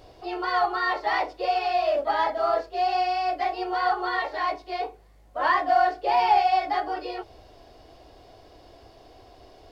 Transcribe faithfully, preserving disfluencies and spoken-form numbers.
Снимал Машачки, подушки, да снимал Машачки, подушки, да будем...